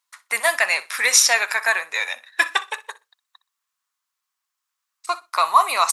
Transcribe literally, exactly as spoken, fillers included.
でなんかねプレッシャーがかかるんだよねそっかマミは